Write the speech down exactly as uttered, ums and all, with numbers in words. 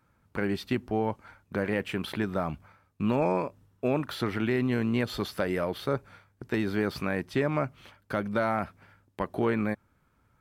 провести по горячим следам. Но он, к сожалению, не состоялся. Это известная тема, когда покойный